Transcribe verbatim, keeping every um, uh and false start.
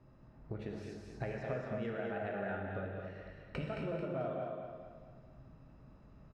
which is, I guess, hard for me to wrap my head around, but can you talk a little bit about